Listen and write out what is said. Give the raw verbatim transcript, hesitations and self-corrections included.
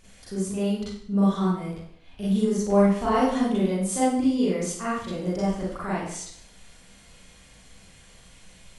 was named Muhammad, and he was born five hundred seventy years after the death of Christ.